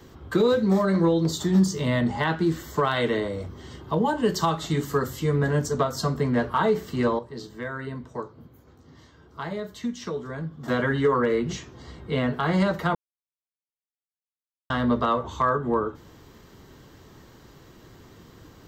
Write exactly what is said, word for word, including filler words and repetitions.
Good morning, Roldan students, and happy Friday. I wanted to talk to you for a few minutes about something that I feel is very important. I have two children that are your age, and I have conversations about hard work.